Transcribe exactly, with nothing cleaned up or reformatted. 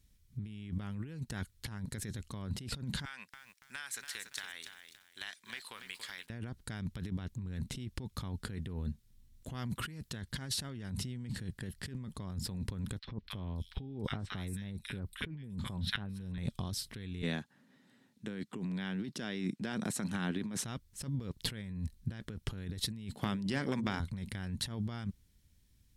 มีบางเรื่องจากทางเกษตรกรที่ค่อนข้างน่าสะเทือนใจและไม่ควรมีใครได้รับการปฏิบัติเหมือนที่พวกเขาเคยโดนความเครียดจากค่าเช่าอย่างที่ไม่เคยเกิดขึ้นมาก่อนส่งผลกระทบต่อผู้อาศัยในเกือบครึ่งหนึ่งของชานเมืองในออสเตรเลียโดยกลุ่มงานวิจัยด้านอสังหาริมทรัพย์ Suburb Trends ได้เปิดเผยดัชนีความยากลำบากในการเช่าบ้าน